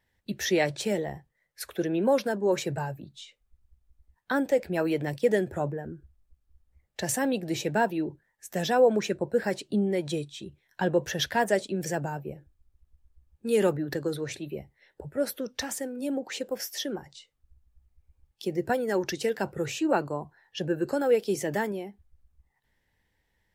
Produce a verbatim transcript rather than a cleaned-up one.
i przyjaciele, z którymi można było się bawić. Antek miał jednak jeden problem. Czasami, gdy się bawił, zdarzało mu się popychać inne dzieci albo przeszkadzać im w zabawie. Nie robił tego złośliwie, po prostu czasem nie mógł się powstrzymać. Kiedy pani nauczycielka prosiła go, żeby wykonał jakieś zadanie,